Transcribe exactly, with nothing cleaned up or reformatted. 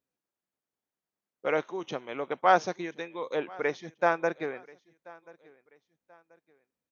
Pero escúchame, lo que pasa es que yo tengo el precio estándar que ven